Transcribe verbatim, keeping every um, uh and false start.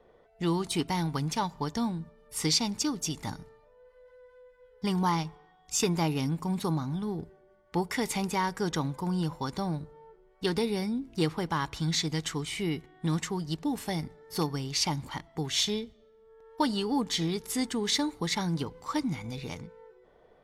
如举办文教活动、慈善救济等。另外，现代人工作忙碌，不克参加各种公益活动，有的人也会把平时的储蓄挪出一部分作为善款布施，或以物质资助生活上有困难的人。